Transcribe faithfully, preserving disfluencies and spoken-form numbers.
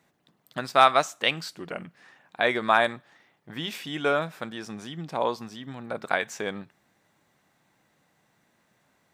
Und zwar, was denkst du denn allgemein, wie viele von diesen siebentausendsiebenhundertdreizehn